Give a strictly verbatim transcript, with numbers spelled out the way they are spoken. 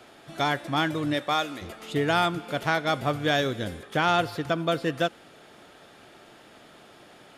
काठमांडू नेपाल में श्री राम कथा का भव्य आयोजन चार सितंबर से दस